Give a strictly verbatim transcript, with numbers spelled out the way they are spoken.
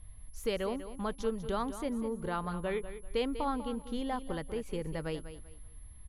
செரோங் மற்றும் டாங்சென்மு கிராமங்கள் தெம்பாங்கின் கீலா குலத்தைச் சேர்ந்தவை.